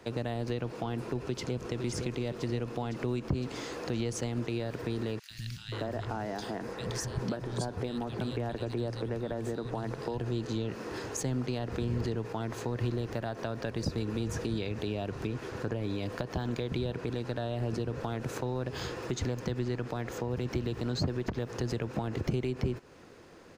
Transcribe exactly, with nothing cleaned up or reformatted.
लेकर आया zero point two, पिछले हफ्ते भी इसकी T R P zero point two ही थी, तो ये सेम टी आर पी लेकर आया है। बरसात के मौसम प्यार का टी आर पी लेकर आया ज़ीरो पॉइंट फोर, वीक ये same T R P zero point four ही लेकर आता होता है, इस वीक भी इसकी यही टी आर पी रही है। कथान के टी आर पी लेकर आया है ज़ीरो पॉइंट फोर, पिछले हफ्ते भी ज़ीरो पॉइंट फोर ही थी, लेकिन उससे पिछले हफ्ते ज़ीरो पॉइंट थ्री थी।